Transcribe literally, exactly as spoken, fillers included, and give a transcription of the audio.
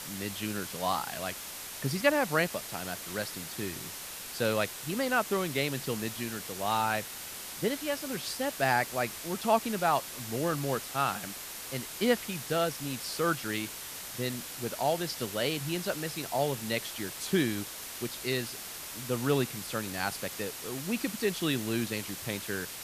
mid-June or July, like, because he's got to have ramp-up time after resting too. So, like, he may not throw in game until mid-June or July. Then if he has another setback, like, we're talking about more and more time. And if he does need surgery, then with all this delayed, he ends up missing all of next year too, which is the really concerning aspect that we could potentially lose Andrew Painter